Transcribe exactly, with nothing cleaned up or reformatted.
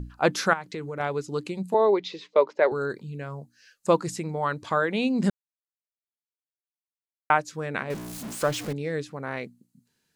attracted what I was looking for, which is folks that were, you know, focusing more on partying. That's when I, freshman years, when I